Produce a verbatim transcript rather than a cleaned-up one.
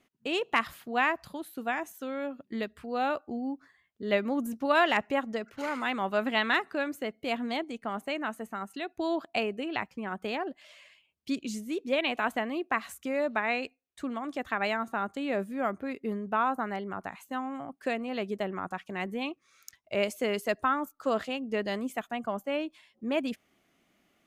et parfois, trop souvent, sur le poids ou le maudit poids, la perte de poids même. On va vraiment comme se permettre des conseils dans ce sens-là pour aider la clientèle. Puis je dis bien intentionné parce que, ben tout le monde qui a travaillé en santé a vu un peu une base en alimentation, connaît le guide alimentaire canadien, euh, se, se pense correct de donner certains conseils, mais des